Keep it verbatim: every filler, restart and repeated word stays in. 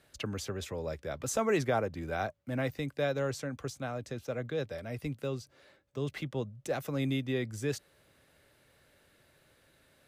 customer service role like that. But somebody's got to do that. And I think that there are certain personality types that are good at that. And I think those those people definitely need to exist.